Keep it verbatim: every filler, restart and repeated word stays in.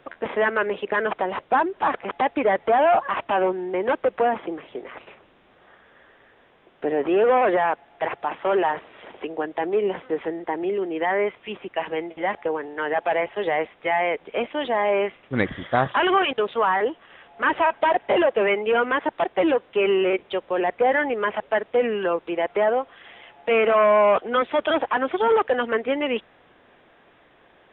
que se llama Mexicano hasta las Pampas, que está pirateado hasta donde no te puedas imaginar. Pero Diego ya traspasó las cincuenta mil, las sesenta mil unidades físicas vendidas, que bueno, no, ya para eso ya es, ya es, eso ya es un exitazo, algo inusual, más aparte lo que vendió, más aparte lo que le chocolatearon y más aparte lo pirateado, pero nosotros, a nosotros lo que nos mantiene